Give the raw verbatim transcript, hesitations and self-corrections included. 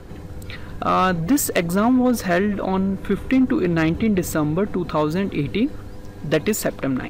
Uh, this exam was held on fifteenth to nineteenth December two thousand eighteen, that is September ninth.